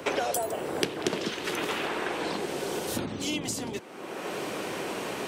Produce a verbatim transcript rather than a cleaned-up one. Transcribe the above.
İyi misin?